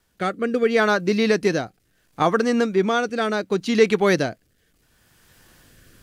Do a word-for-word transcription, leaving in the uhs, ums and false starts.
കാഠ്മണ്ഡു വഴിയാണ് ദില്ലിയിലെത്തിയത്. അവിടെ നിന്നും വിമാനത്തിലാണ് കൊച്ചിയിലേക്ക് പോയത്.